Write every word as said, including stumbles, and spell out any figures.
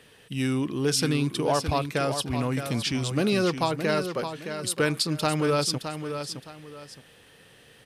you listening to our podcast. We know you can choose many other podcasts, but you spend some time with us.